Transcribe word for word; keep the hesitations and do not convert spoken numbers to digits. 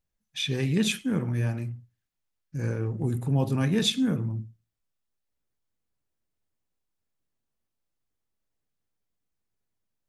Şeye geçmiyor mu yani? E, uyku moduna geçmiyor mu?